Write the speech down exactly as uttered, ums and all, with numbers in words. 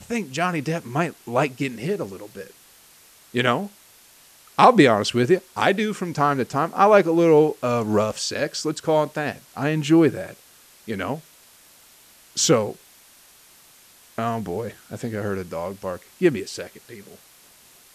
think Johnny Depp might like getting hit a little bit. You know? I'll be honest with you. I do from time to time. I like a little uh, rough sex. Let's call it that. I enjoy that. You know? So, oh boy. I think I heard a dog bark. Give me a second, people.